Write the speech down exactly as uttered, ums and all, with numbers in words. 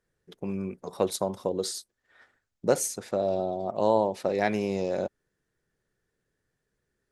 تكون خلصان خالص. بس فا اه فيعني